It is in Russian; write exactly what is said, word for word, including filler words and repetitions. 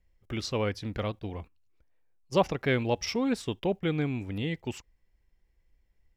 плюсовая температура. Завтракаем лапшой с утопленным в ней куском.